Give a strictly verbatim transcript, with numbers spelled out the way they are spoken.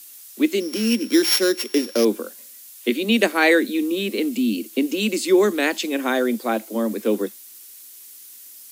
With Indeed, your search is over. If you need to hire, you need Indeed. Indeed is your matching and hiring platform with over